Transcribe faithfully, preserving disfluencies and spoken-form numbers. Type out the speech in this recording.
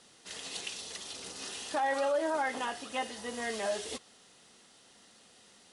Try really hard not to get it in their nose.